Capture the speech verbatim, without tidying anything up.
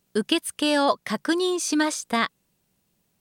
受付を確認しました。